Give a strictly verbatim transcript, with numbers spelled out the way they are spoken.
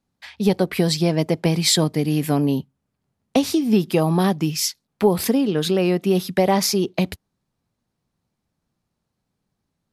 για το ποιος γεύεται περισσότερη ειδονή. Έχει δίκιο ο Μάντης που ο θρύλος λέει ότι έχει περάσει